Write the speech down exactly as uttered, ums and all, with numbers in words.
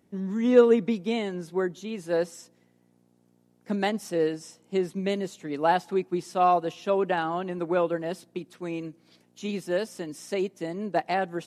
really begins where Jesus commences his ministry. Last week we saw the showdown in the wilderness between Jesus and Satan, the adversary.